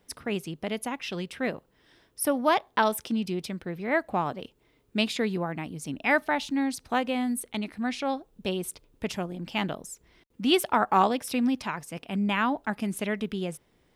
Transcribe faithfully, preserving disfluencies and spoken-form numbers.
It's crazy, but it's actually true. So what else can you do to improve your air quality? Make sure you are not using air fresheners, plug-ins, and your commercial-based petroleum candles. These are all extremely toxic and now are considered to be as